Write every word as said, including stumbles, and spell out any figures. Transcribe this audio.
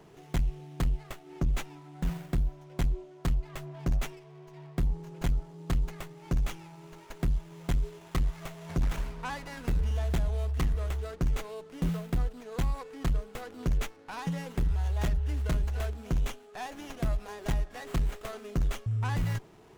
I dey live life, I want please don't judge me, oh please don't judge me, oh please don't judge me. I dey live my life, please don't judge me. Every day of my life, blessings coming. I dey